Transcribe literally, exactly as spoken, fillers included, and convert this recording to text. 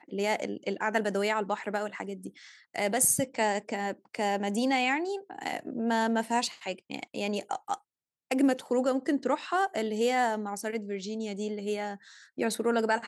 اللي هي القعده البدويه على البحر بقى والحاجات دي. بس ك ك كمدينه يعني ما ما فيهاش حاجه يعني. اجمد خروجه ممكن تروحها اللي هي معصره فيرجينيا دي، اللي هي بيعصروا لك بقى